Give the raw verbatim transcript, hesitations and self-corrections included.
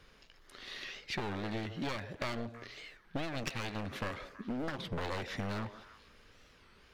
Sure, Lydia. Yeah, um, we've been caddying for most of my life, you know.